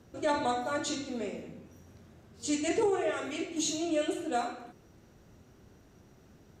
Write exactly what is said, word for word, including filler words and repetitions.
yapmaktan çekinmeyelim. Şiddete uğrayan bir kişinin yanı sıra